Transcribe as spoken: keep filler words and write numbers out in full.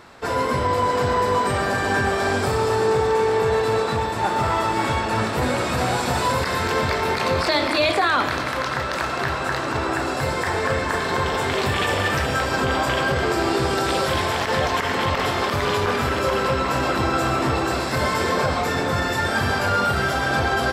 沈杰照。